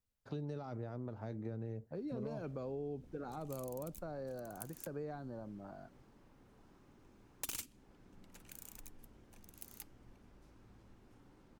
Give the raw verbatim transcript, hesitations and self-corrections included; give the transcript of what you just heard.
داخلين نلعب يا عم الحاج يعني. هي نروح. لعبة وبتلعبها وانت هتكسب ايه يعني لما